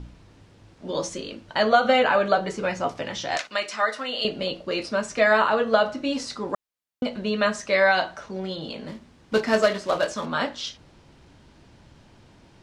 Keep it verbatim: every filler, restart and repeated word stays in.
we'll see. I love it. I would love to see myself finish it. My Tower twenty-eight Make Waves mascara, I would love to be scrubbing the mascara clean because I just love it so much.